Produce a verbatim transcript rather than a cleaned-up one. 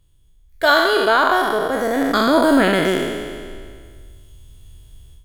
కానీ బాబా గొప్పదనం అమోఘమైనది.